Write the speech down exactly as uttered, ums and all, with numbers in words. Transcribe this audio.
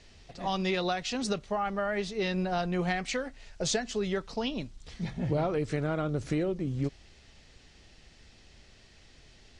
On the elections, the primaries in uh, New Hampshire, essentially you're clean. Well, if you're not on the field, you